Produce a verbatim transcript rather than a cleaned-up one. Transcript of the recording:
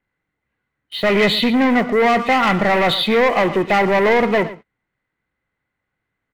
Se li assigna una quota en relació al total valor del